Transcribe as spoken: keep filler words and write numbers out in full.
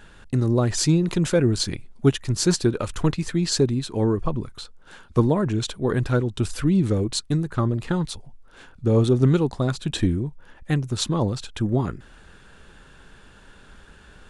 In the Lycian Confederacy, which consisted of twenty-three cities or republics, the largest were entitled to three votes in the Common Council, those of the middle class to two, and the smallest to one.